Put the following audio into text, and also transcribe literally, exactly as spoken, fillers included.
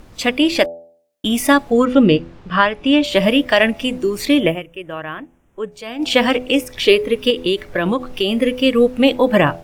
छठी शताब्दी ईसा पूर्व में भारतीय शहरीकरण की दूसरी लहर के दौरान उज्जैन शहर इस क्षेत्र के एक प्रमुख केंद्र के रूप में उभरा।